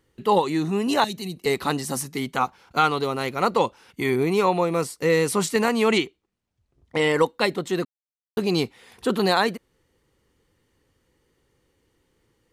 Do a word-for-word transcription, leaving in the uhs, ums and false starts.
というふうに相手に、えー、感じさせていたのではないかなというふうに思います。えー、そして何より、えー、ろっかい途中で時にちょっとね相手